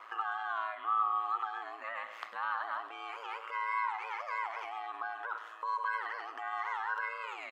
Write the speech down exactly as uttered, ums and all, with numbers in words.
வாழுமங்களாமிக்கே மறு உமல்கவை